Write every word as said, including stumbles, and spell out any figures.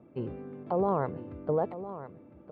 Beep. Alarm. Elect alarm.